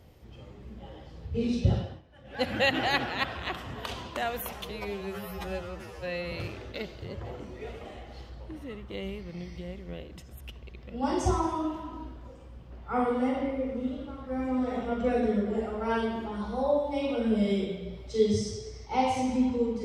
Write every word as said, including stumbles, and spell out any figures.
He's done. That was cute, his little thing. He said he gave a new Gatorade. One time, I remember me and my grandma and my brother went around my whole neighborhood just asking people to